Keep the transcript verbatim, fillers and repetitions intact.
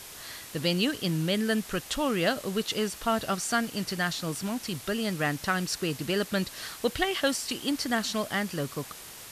The venue in mainland Pretoria, which is part of Sun International's multi-billion rand Times Square development, will play host to international and local